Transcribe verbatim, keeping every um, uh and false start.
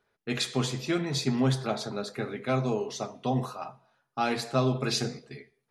Exposiciones y muestras en las que Ricardo Santonja ha estado presente.